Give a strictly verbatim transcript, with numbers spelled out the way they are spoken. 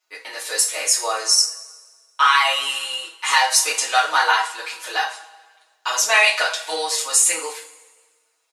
in the first place was I have spent a lot of my life looking for love. I was married, got divorced, was single